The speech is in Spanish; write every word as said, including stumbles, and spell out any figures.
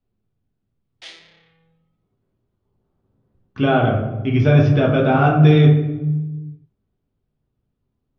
Claro, y quizás necesita plata antes.